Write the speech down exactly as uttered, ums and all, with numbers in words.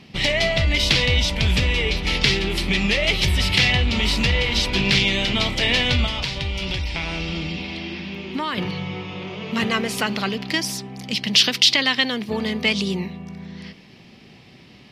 Wenn ich mich beweg, hilft mir nichts, ich kenn mich nicht, bin mir noch immer unbekannt. Moin, mein Name ist Sandra Lübkes, ich bin Schriftstellerin und wohne in Berlin.